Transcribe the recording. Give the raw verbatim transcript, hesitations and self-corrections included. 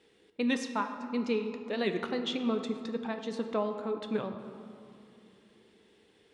In this fact, indeed, there lay the clenching motive to the purchase of Dorlcote Mill.